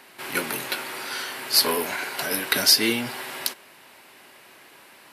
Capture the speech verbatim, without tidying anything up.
your boot. So as you can see,